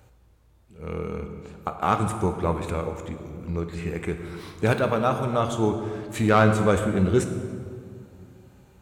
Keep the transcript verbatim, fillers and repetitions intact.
äh, Ahrensburg, glaube ich, da auf die nördliche Ecke. Der hat aber nach und nach so Filialen zum Beispiel in Riss